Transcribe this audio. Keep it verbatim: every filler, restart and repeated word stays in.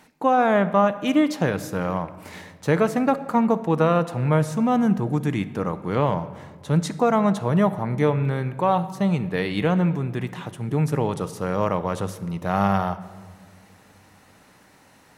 특과 알바 일 일차였어요. 제가 생각한 것보다 정말 수많은 도구들이 있더라고요. 전 치과랑은 전혀 관계없는 과 학생인데 일하는 분들이 다 존경스러워졌어요 라고 하셨습니다.